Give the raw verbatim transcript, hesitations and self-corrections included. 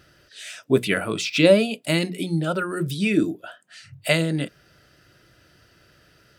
with your host Jay and another review. And